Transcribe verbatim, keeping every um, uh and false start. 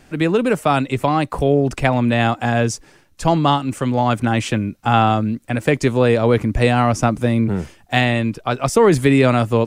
It'd be a little bit of fun if I called Callum now as Tom Martin from Live Nation, um, and effectively I work in P R or something, mm. and I, I saw his video and I thought,